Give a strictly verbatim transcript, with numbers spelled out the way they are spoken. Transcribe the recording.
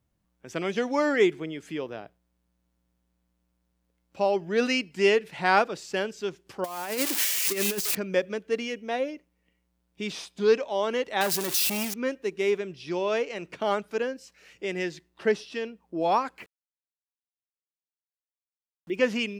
And sometimes you're worried when you feel that. Paul really did have a sense of pride in this commitment that he had made. He stood on it as an achievement that gave him joy and confidence in his Christian walk. Because he